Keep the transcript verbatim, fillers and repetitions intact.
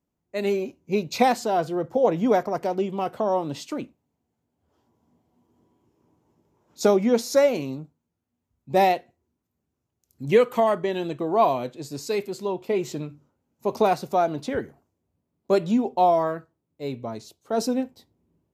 And he, he chastised the reporter. You act like I leave my car on the street. So you're saying that your car being in the garage is the safest location for classified material. But you are a vice president.